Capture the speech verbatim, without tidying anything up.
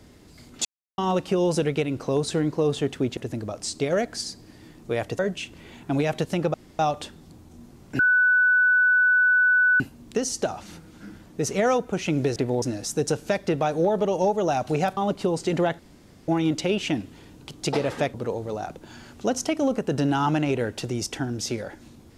Two molecules that are getting closer and closer to each other. We have to think about sterics, we have to charge, and we have to think about this stuff, this arrow pushing business that's affected by orbital overlap. We have molecules to interact with orientation to get effective orbital overlap. But let's take a look at the denominator to these terms here.